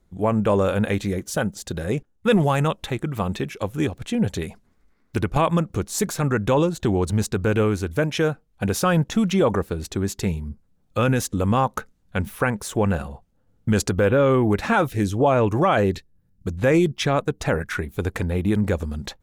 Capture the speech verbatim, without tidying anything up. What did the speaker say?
one dollar and eighty-eight cents today, then why not take advantage of the opportunity? The department put six hundred dollars towards Mister Bedeau's adventure and assigned two geographers to his team, Ernest Lamarck and Frank Swanell. Mister Bedeau would have his wild ride, but they'd chart the territory for the Canadian government.